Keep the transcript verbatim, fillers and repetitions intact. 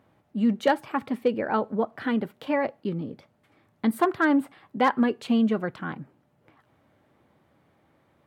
You just have to figure out what kind of carrot you need. And sometimes that might change over time.